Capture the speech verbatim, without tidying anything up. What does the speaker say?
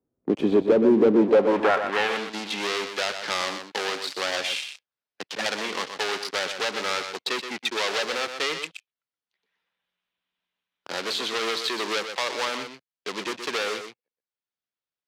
which is at www.rowanvga.com forward slash academy or forward slash webinars, will take you to our webinar page. Uh, this is where you'll see that we have part one that we did today.